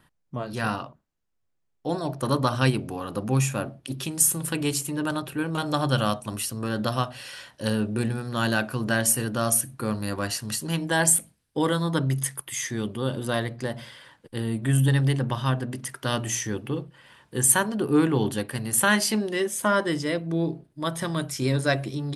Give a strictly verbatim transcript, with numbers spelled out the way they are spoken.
maalesef. Ya o noktada daha iyi bu arada. Boş ver. İkinci sınıfa geçtiğimde ben hatırlıyorum, ben daha da rahatlamıştım. Böyle daha e, bölümümle alakalı dersleri daha sık görmeye başlamıştım. Hem ders oranı da bir tık düşüyordu. Özellikle e, güz dönemi değil de baharda bir tık daha düşüyordu. E, sende de öyle olacak. Hani sen şimdi sadece bu matematiğe, özellikle